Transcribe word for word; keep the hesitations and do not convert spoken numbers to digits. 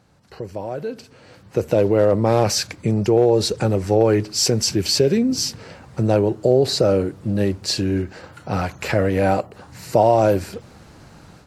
Provided that they wear a mask indoors and avoid sensitive settings, and they will also need to uh, carry out five